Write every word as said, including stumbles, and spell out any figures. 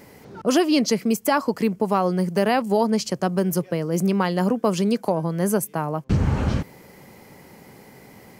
Уже в інших місцях, окрім повалених дерев, вогнища та бензопили. Знімальна група вже нікого не застала.